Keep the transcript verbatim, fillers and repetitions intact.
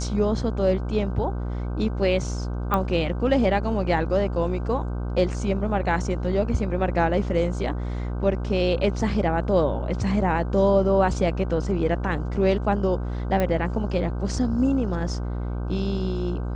ansioso todo el tiempo. Y pues, aunque Hércules era como que algo de cómico, él siempre marcaba, siento yo que siempre marcaba la diferencia, porque exageraba todo, exageraba todo, hacía que todo se viera tan cruel cuando la verdad eran como que eran cosas mínimas. Y